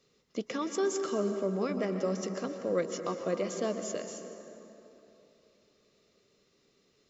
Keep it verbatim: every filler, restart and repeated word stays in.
The Council is calling for more vendors to come forward to offer their services.